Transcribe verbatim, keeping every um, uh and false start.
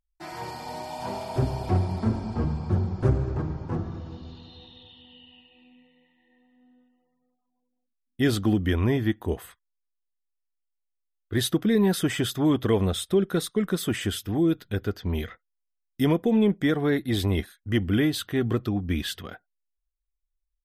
Из глубины веков. Преступления существуют ровно столько, сколько существует этот мир. И мы помним первое из них – библейское братоубийство.